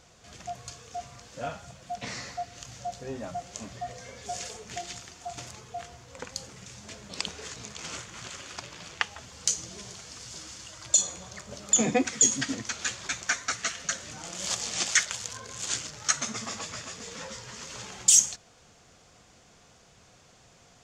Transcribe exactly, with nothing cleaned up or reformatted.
Ja. Brilliant.